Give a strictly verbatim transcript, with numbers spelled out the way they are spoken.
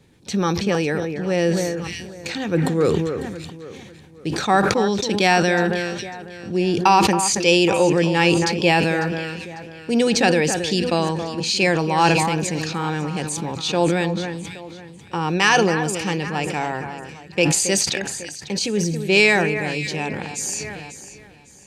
to Montpelier, to Montpelier with, with kind of a group. We carpooled together. We often stayed overnight together. We knew each other as people. We shared a lot of things in common. We had small children. Uh, Madeline was kind of like our big sister, and she was very, very generous.